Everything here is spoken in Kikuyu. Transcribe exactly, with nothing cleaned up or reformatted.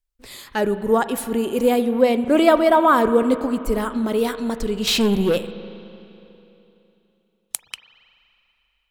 rungu rwa iburi rĩa U N rũrĩa wĩra waruo nĩ kũgitĩra marĩa matũrigicĩirie.